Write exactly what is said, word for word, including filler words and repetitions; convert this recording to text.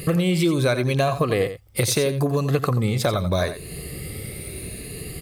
फोरनि जिउ जारिमिना हले एसे गुबुन रोखोमनि जालांबाय।